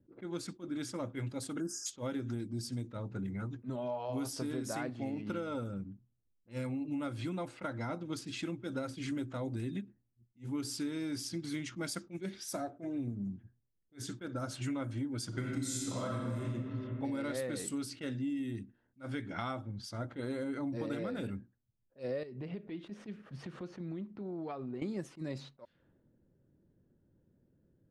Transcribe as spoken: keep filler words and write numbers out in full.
Porque você poderia, sei lá, perguntar sobre a história de- desse metal, tá ligado? Nossa, Você se verdade. encontra é, um, um navio naufragado, você tira um pedaço de metal dele e você simplesmente começa a conversar com esse pedaço de um navio. Você pergunta a história dele, como eram as É, pessoas que ali navegavam, saca? É, é um poder é, maneiro. é, de repente, se, se fosse muito além, assim, na história.